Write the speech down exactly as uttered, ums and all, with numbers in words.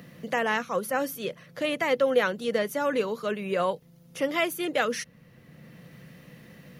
带来好消息，可以带动两地的交流和旅游。陈开心表示，